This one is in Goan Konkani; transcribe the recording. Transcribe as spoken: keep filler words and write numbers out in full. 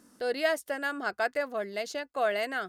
तरी आसतना म्हाका तें व्हडलेंशें कळ्ळें ना.